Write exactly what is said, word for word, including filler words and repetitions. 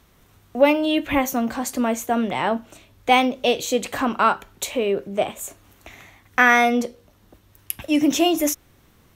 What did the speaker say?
when you press on customize thumbnail, then it should come up to this. And you can change this